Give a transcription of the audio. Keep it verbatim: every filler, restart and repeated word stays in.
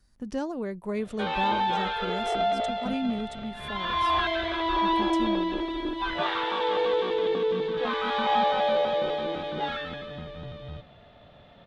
The Delaware gravely bowed his acquiescence to what he knew to be false, and continued.